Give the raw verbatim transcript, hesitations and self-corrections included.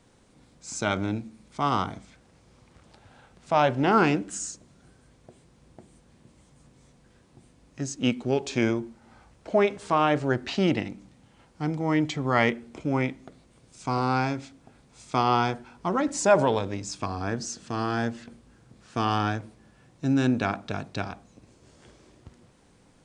seven, five. five ninths is equal to zero point five repeating. I'm going to write zero point five, five. I'll write several of these fives. five, five, and then dot, dot, dot.